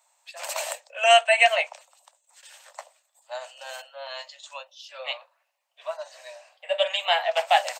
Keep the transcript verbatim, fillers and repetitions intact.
Lo pegang Lek. Nah nah nah, just one shot. Di mana sini? Kita berlima, eh berempat ya.